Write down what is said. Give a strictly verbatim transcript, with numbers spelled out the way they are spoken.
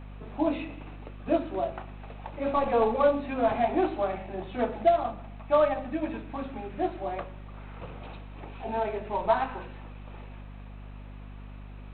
push this way. If I go one, two, and I hang this way, and then strip it down, all you have to do is just push me this way, and then I get thrown backwards.